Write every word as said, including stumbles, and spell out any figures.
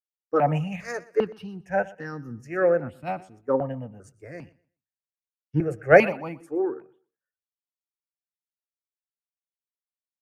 But, I mean, he had fifteen touchdowns and zero interceptions going into this game. He was great at Wake Forest.